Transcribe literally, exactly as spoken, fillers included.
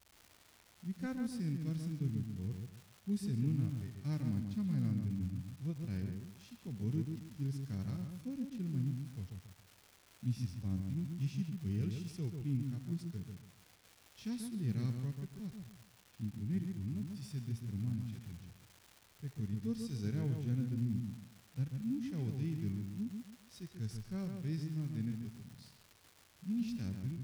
Vicarul se întoarse în dormitor, puse mâna pe arma cea mai la îndemână, vătraiul, și coborât el scara fără cel mai mic efort. missis Bunting ieși după el și se opri în capul scării. Ceasul era aproape patru și întunericul nopții se destrăma încet încet. Pe coridor se zărea o geană de lumină, dar în ușa odeii de lucru se căsca bezna de nepătruns. Liniștea adâncă